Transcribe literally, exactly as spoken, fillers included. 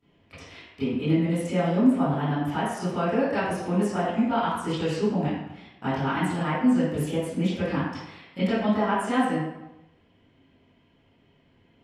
Dem Innenministerium von Rheinland-Pfalz zufolge gab es bundesweit über achtzig Durchsuchungen. Weitere Einzelheiten sind bis jetzt nicht bekannt. Hintergrund der Razzia sind